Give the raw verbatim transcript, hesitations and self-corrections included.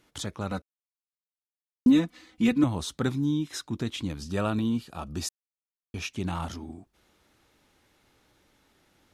překladat jednoho z prvních skutečně vzdělaných a bystrých češtinářů.